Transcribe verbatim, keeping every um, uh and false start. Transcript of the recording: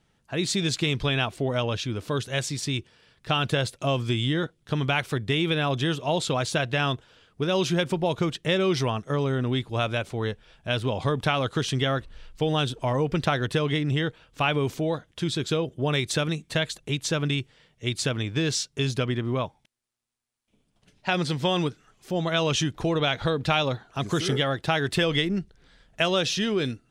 How do you see this game playing out for L S U? The first S E C contest of the year. Coming back for Dave in Algiers. Also, I sat down with L S U head football coach Ed Orgeron earlier in the week. We'll have that for you as well. Herb Tyler, Christian Garrick. Phone lines are open. Tiger Tailgating here. five oh four, two six oh, one eight seven oh. Text eight seven oh, eight seven oh. This is W W L. Having some fun with former L S U quarterback Herb Tyler. I'm yes, Christian sir. Garrick. Tiger Tailgating. L S U in